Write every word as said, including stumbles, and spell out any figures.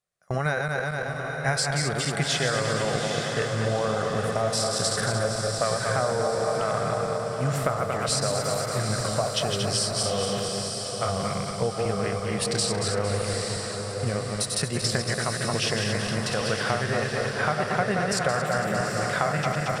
I wanna ask you if you could share a little bit more with us, just kind of about how um, you found yourself in the clutches of um, opioid use disorder. Like, you know, to the extent you're comfortable sharing your details, like how did it, how did, how did it start for you? Like how did you